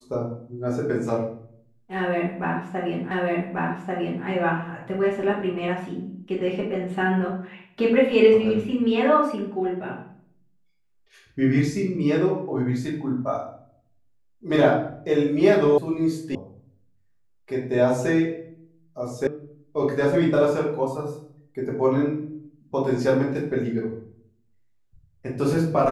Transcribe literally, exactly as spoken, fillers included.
gusta, me hace pensar. A ver, va, está bien, a ver, va, está bien, ahí va. Te voy a hacer la primera, sí, que te deje pensando. ¿Qué prefieres, A vivir ver, sin miedo o sin culpa? ¿vivir sin miedo o vivir sin culpa? Mira, el miedo es un instinto que te hace hacer o que te hace evitar hacer cosas que te ponen potencialmente en peligro. Entonces, para